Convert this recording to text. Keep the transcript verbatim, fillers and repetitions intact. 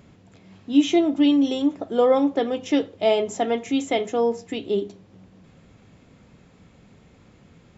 Yishun Green Link Lorong Temechut and Cemetry Central Street eight